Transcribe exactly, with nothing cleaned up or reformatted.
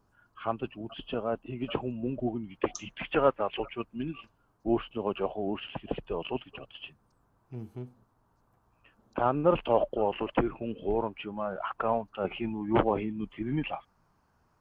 хандаж үзэж байгаа тэгж хүн мөнгө өгнө гэдэгт итгэж байгаа залуучууд минь л өөрснөөгөө жоохон өөрчлөх хэрэгтэй болов гэж бодож байна. Та нар л тоохгүй болвол тэр хүн хуурамч юм аа аккаунтаа хийнү юугаа хийнү тэрний л ав.